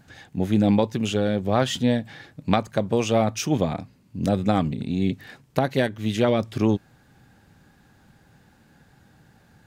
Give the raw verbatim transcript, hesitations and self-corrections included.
mówi nam o tym, że właśnie Matka Boża czuwa nad nami i tak jak widziała trud